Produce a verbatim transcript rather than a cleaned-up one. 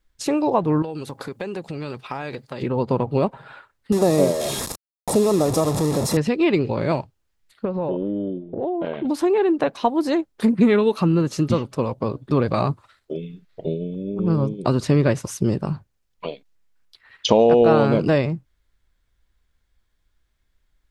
친구가 놀러 오면서 그 밴드 공연을 봐야겠다 이러더라고요. 근데 어, 공연 날짜를 보니까 제 생일인 거예요. 그래서 오, 어, 네. 뭐 생일인데 가보지? 이러고 갔는데 진짜 좋더라고요, 노래가. 오, 그래서 오, 아주 재미가 있었습니다. 네. 약간, 저는 네.